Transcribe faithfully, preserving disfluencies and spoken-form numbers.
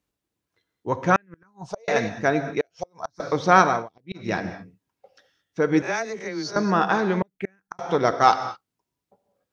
وكانوا له فيئًا، كان يأخذهم أسارى وعبيد يعني، فبذلك يسمى أهل مكة الطلقاء.